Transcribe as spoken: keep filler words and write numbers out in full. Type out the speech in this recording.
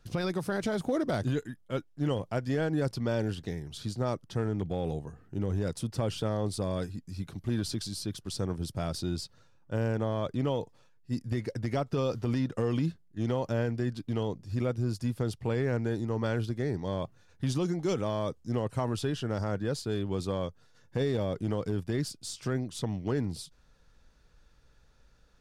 He's playing like a franchise quarterback. You, uh, you know, at the end, you have to manage games. He's not turning the ball over. You know, he had two touchdowns. Uh, he, he completed sixty-six percent of his passes. And, uh, you know, he they they got the, the lead early, you know, and they you know he let his defense play and then, you know, manage the game. Uh, he's looking good. Uh, you know, a conversation I had yesterday was, uh, hey, uh, you know, if they string some wins,